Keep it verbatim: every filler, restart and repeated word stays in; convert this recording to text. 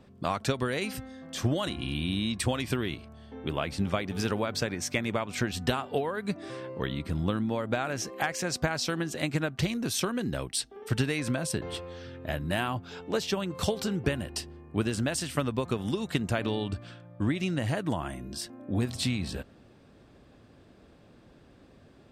October eighth, twenty twenty-three. We'd like to invite you to visit our website at scandia bible church dot org, where you can learn more about us, access past sermons, and can obtain the sermon notes for today's message. And now, let's join Colton Bennett with his message from the book of Luke entitled, Reading the Headlines with Jesus.